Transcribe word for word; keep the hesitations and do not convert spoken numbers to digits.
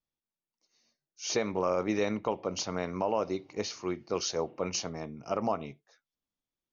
Sembla evident que el pensament melòdic és fruit del seu pensament harmònic.